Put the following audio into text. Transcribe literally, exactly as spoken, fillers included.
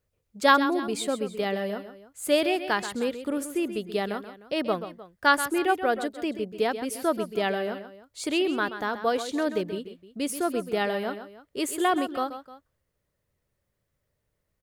ଜାମ୍ମୁ ବିଶ୍ୱବିଦ୍ୟାଳୟ, ଶେରେ କାଶ୍ମୀର କୃଷି ବିଜ୍ଞାନ ଏବଂ କାଶ୍ମୀର ପ୍ରଯୁକ୍ତିବିଦ୍ୟା ବିଶ୍ୱବିଦ୍ୟାଳୟ, ଶ୍ରୀ ମାତା ବୈଷ୍ଣୋ ଦେବୀ ବିଶ୍ୱବିଦ୍ୟାଳୟ, ଇସ୍‌ଲାମିକ